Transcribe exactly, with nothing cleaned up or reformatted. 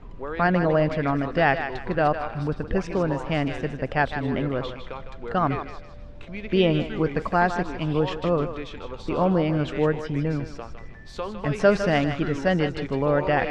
Finding a lantern on the deck, took it up, and with a pistol in his hand he said to the captain in English, "Come," being, with the classic English oath, the only English words he knew. And so saying, he descended to the lower deck.